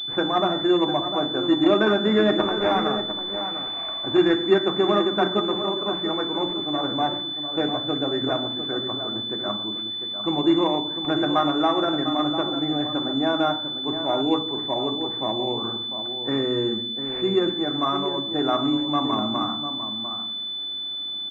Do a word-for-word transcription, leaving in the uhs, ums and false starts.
Semanas han sido los más fuertes. Si Dios le bendiga en esta mañana. Así despierto, qué bueno que estás con nosotros. Si no me conoces una vez más, soy el pastor David Ramos y soy el pastor de este campus. Como dijo nuestra hermana Laura, mi hermana está conmigo en esta mañana. Por favor, por favor, por favor. Eh, sí es mi hermano de la misma mamá.